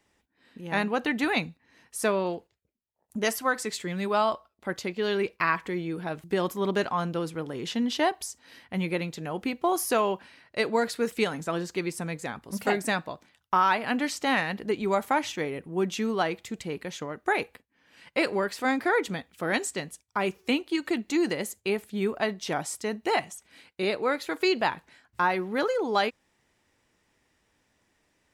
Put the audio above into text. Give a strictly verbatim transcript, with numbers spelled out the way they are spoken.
yeah. and what they're doing. So this works extremely well, particularly after you have built a little bit on those relationships and you're getting to know people. So it works with feelings. I'll just give you some examples. Okay. For example, I understand that you are frustrated. Would you like to take a short break? It works for encouragement. For instance, I think you could do this if you adjusted this. It works for feedback. I really like